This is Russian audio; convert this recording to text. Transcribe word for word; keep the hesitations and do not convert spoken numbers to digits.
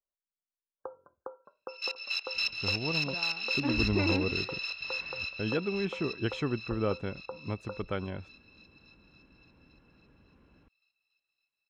Говоримо? Да. Тоді будемо говорити. Я думаю, що якщо відповідати на це питання